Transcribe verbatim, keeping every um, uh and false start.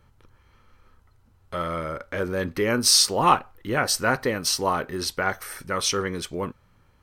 Uh, and then Dan Slott. Yes, that Dan Slott is back now serving as one